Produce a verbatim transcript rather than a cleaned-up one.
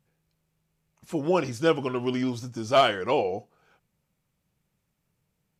for one, he's never going to really lose the desire at all.